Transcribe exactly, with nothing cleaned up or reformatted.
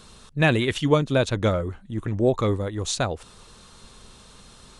Nellie, if you won't let her go, you can walk over yourself.